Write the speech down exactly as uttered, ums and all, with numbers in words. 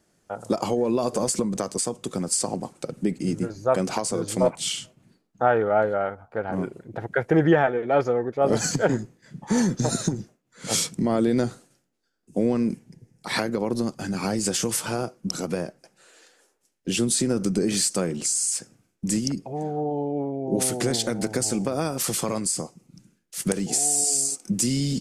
لا، هو اللقطة أصلا بتاعت إصابته كانت صعبة، بتاعت بيج إي دي كانت بالظبط حصلت في بالظبط. ماتش. ايوه ايوه أيوة، فاكرها آه. انت فكرتني بيها للاسف، ما كنتش عايز أفتكرها. ما علينا. عموما حاجة برضه أنا عايز أشوفها بغباء، جون سينا ضد ايجي ستايلز دي، وفي كلاش ات ذا كاسل اوه بقى في فرنسا، في باريس. اوه دي